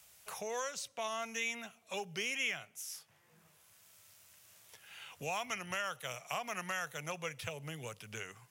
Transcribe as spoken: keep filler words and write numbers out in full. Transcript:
corresponding obedience. Well, I'm in America. I'm in America. Nobody tells me what to do.